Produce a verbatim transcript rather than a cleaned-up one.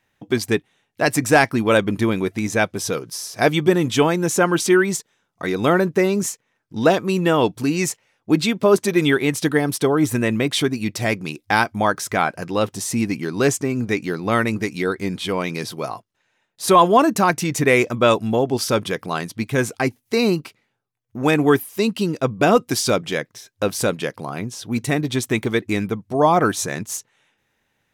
is that that's exactly what I've been doing with these episodes. Have you been enjoying the summer series? Are you learning things? Let me know, please. Would you post it in your Instagram stories and then make sure that you tag me at Mark Scott? I'd love to see that you're listening, that you're learning, that you're enjoying as well. So I want to talk to you today about mobile subject lines because I think when we're thinking about the subject of subject lines, we tend to just think of it in the broader sense.